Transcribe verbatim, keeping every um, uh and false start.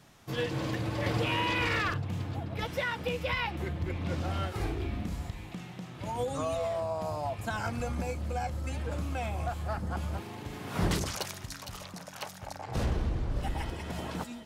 Yeah! Good job, D J! Oh, yeah. Time to make black people mad.